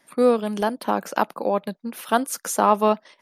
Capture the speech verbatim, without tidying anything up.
früheren Landtagsabgeordneten Franz Xaver